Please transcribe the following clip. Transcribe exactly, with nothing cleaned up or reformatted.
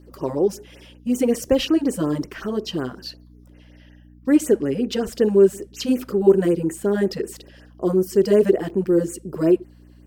corals using a specially designed colour chart. Recently, Justin was Chief Coordinating Scientist on Sir David Attenborough's Great